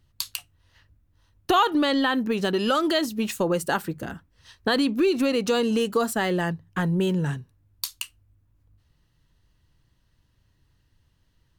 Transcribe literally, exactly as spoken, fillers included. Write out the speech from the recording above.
Third Mainland Bridge na the longest bridge for West Africa. Na the bridge where they join Lagos Island and mainland.